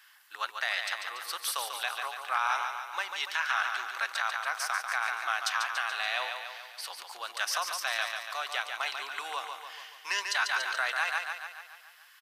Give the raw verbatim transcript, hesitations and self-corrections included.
ล้วนแต่ชำรุดทรุดโทรมและรกร้างไม่มีทหารอยู่ประจำรักษาการมาช้านานแล้วสมควรจะซ่อมแซมก็ยังไม่ลุล่วงเนื่องจากเงินรายได้